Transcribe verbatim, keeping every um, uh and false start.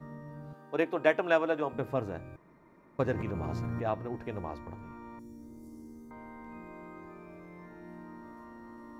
और एक तो डेटम लेवल है जो हम पे फर्ज है, फजर की नमाज है कि आपने उठ के नमाज पढ़नी है।